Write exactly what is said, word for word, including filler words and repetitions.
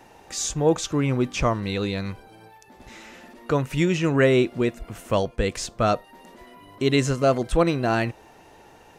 Smokescreen with Charmeleon, Confusion Ray with Vulpix, but it is a level twenty-nine.